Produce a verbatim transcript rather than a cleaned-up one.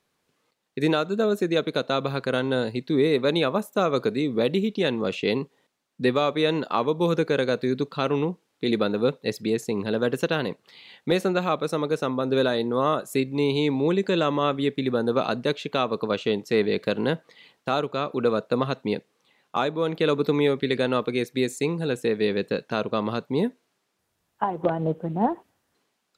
ඉතින් අද දවසේදී අපි කතා බහ කරන්න හිතුවේ එවැනි අවස්ථාවකදී වැඩිහිටියන් වශයෙන් දෙමාපියන් අවබෝධ කරගත යුතු කරුණු පිළිබඳව S B S සිංහල වැඩසටහනේ. මේ සඳහා අප සමග සම්බන්ධ වෙලා ඉන්නවා සිඩ්නිහි මූලික ළමාවිය පිළිබඳව අධ්‍යක්ෂිකාවක වශයෙන් සේවය කරන තාරුකා උඩවත්ත මහත්මිය. ආයුබෝවන් කියලා ඔබතුමියව පිළිගන්නවා අපගේ S B S සිංහල සේවය වෙත තාරුකා මහත්මිය. ආයුබෝවන් එපුණා.